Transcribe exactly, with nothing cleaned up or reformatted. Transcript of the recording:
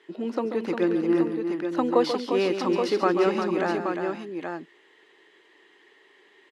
홍성규 대변인은 선거 시기에 정치 관여 행위란